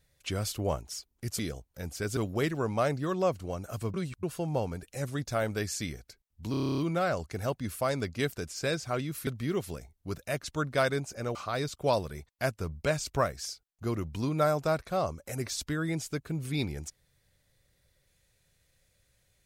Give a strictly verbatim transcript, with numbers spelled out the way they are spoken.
Just once. It's Seal and says a way to remind your loved one of a beautiful moment every time they see it. Blue Nile can help you find the gift that says how you feel beautifully, with expert guidance and a highest quality at the best price. Go to Blue Nile dot com and experience the convenience.